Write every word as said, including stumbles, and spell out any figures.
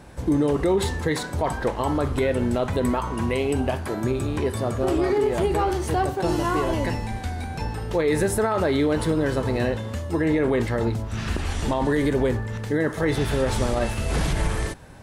Uno, dos, tres, cuatro. I'ma get another mountain named after me. It's not gonna You're gonna be take a, all the stuff from the mountain. Wait, is this the mountain that you went to and there's nothing in it? We're gonna get a win, Charlie. Mom, we're gonna get a win. You're gonna praise me for the rest of my life.